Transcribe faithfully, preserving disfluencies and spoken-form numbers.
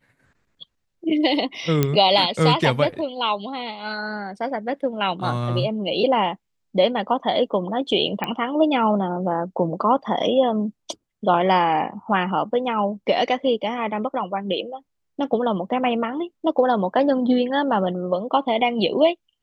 Ừ. Gọi là Ừ, xóa kiểu sạch vết vậy. thương lòng ha. À, xóa sạch vết thương lòng à, tại vì Ờ. em nghĩ là để mà có thể cùng nói chuyện thẳng thắn với nhau nè, và cùng có thể um, gọi là hòa hợp với nhau, kể cả khi cả hai đang bất đồng quan điểm đó, nó cũng là một cái may mắn ấy. Nó cũng là một cái nhân duyên á mà mình vẫn có thể đang giữ ấy.